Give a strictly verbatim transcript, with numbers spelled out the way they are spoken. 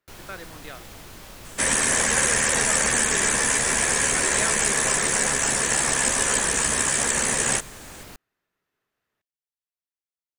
Secretare mondială.